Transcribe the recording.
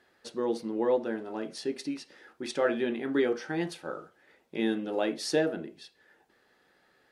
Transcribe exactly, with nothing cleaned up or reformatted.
Bills in the world there in the late sixties. We started doing embryo transfer in the late seventies.